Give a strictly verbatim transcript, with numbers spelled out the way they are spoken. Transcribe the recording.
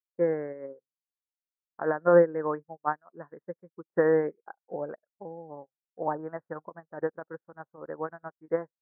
que, hablando del egoísmo humano, las veces que escuché de- o, la- o, o alguien hacía un comentario a otra persona sobre, bueno, no tires